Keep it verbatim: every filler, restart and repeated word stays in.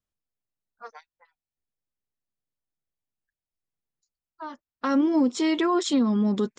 あ、あ、もううち両親はもうどっ